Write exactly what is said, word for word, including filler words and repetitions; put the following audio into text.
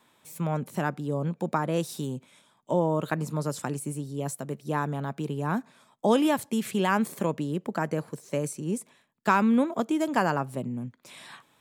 θεραπείων που παρέχει ο Οργανισμός Ασφάλισης Υγείας στα παιδιά με αναπηρία, όλοι αυτοί οι φιλάνθρωποι που κατέχουν θέσεις κάνουν ότι δεν καταλαβαίνουν.